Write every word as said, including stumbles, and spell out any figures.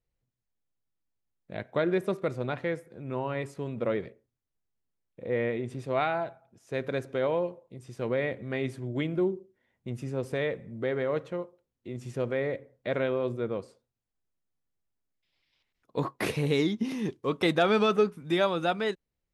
¿Cuál de estos personajes no es un droide? Eh, inciso A, C tres P O, inciso B, Mace Windu, inciso C, B B ocho, inciso D, R dos D dos. Ok, ok, dame más, op- digamos, dame